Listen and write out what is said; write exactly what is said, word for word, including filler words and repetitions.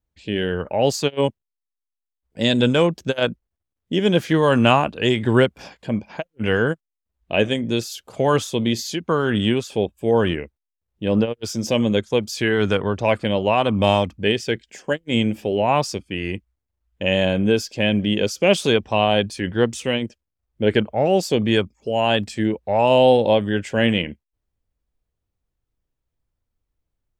here also. And a note that even if you are not a grip competitor, I think this course will be super useful for you. You'll notice in some of the clips here that we're talking a lot about basic training philosophy, and this can be especially applied to grip strength, but it can also be applied to all of your training.